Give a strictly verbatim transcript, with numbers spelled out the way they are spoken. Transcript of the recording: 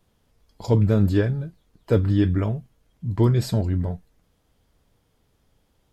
Robe d'indienne, tablier blanc, bonnet sans ruban.